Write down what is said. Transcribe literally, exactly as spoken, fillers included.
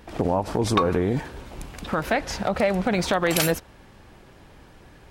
The waffle's ready. Perfect. Okay, we're putting strawberries on this.